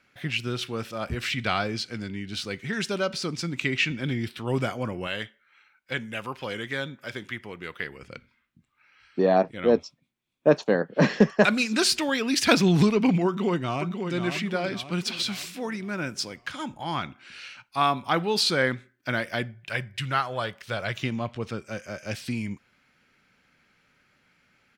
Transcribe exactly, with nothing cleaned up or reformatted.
package this with uh, If She Dies, and then you just like, here's that episode in syndication, and then you throw that one away and never play it again, I think people would be okay with it. Yeah, you know? that's that's fair. I mean, this story at least has a little bit more going on going than on, If She Dies, on, but it's also forty minutes. Like, come on. Um, I will say, and I, I I do not like that I came up with a, a, a theme.